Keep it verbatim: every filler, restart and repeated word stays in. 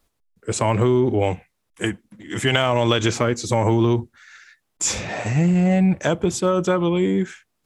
It's on Hulu. Well, it, if you're not on legit sites, it's on Hulu. ten episodes, I believe.